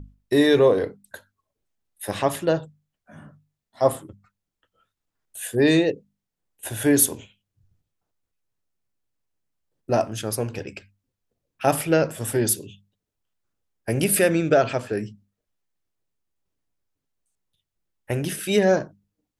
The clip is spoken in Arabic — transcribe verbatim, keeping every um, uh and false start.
ايه رأيك في حفلة حفلة في في فيصل؟ لا، مش عصام كاريكا. حفلة في فيصل. هنجيب فيها مين بقى الحفلة دي؟ هنجيب فيها